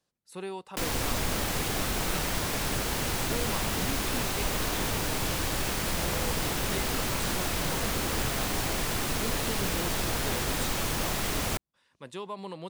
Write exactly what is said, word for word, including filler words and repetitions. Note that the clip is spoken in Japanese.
それを食べたらまあ、常磐ものも